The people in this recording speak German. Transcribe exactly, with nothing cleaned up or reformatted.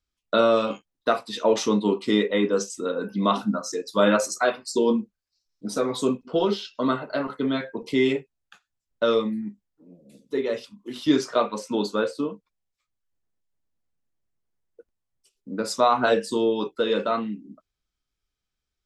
äh, dachte ich auch schon so, okay, ey, das, äh, die machen das jetzt, weil das ist einfach so ein, das ist einfach so ein Push und man hat einfach gemerkt, okay, ähm, Digga, ich, hier ist gerade was los, weißt du? Das war halt so, ja, dann